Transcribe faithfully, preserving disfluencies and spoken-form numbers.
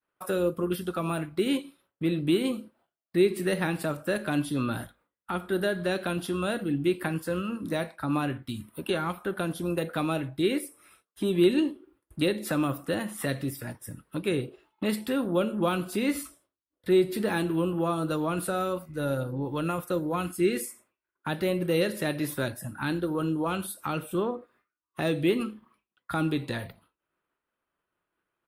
the produced commodity will be reach the hands of the consumer. After that, the consumer will be consuming that commodity. Okay, after consuming that commodities, he will get some of the satisfaction. Okay, next one wants is reached, and one the wants of the one of the wants is attained their satisfaction, and one wants also have been completed.